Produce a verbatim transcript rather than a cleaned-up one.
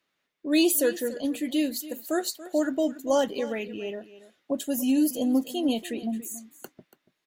Researchers introduced the first portable blood irradiator, which was used in leukemia treatments.